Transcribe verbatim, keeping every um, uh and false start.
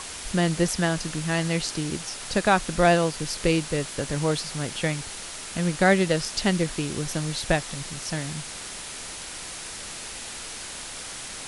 Men dismounted behind their steeds, took off the bridles with spade bits that their horses might drink, and regarded us tenderfeet with some respect and concern.